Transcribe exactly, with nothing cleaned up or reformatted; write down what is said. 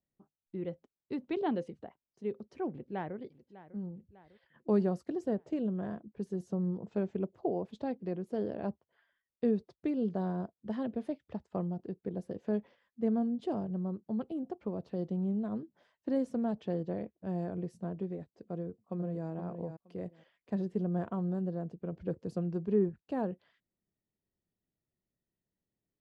ur ett utbildande syfte. Så det är otroligt lärorikt. Mm. Och jag skulle säga till med, precis som för att fylla på och förstärka det du säger, att utbilda, det här är en perfekt plattform att utbilda sig. För det man gör när man, om man inte provar trading innan, för dig som är trader eh, och lyssnar, du vet vad du kommer att göra och eh, kanske till och med använder den typen av produkter som du brukar